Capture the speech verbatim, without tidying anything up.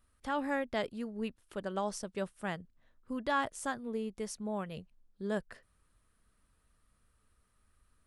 Tell her that you weep for the loss of your friend, who died suddenly this morning. Look."